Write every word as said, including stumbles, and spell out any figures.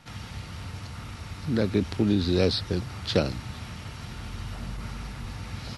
Onde é que a polícia já se chance?